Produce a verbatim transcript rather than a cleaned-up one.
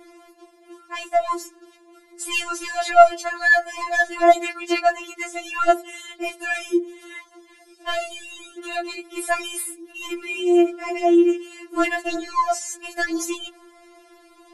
Ahí estamos. Seguimos siendo yo, charlando de la ciudad que escuché cuando dijiste seguimos. Estoy ahí, creo que, que salís bien al aire. Buenos niños, estamos sin